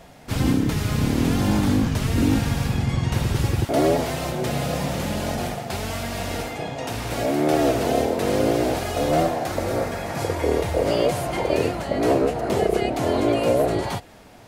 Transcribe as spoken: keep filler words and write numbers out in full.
Please stay with me.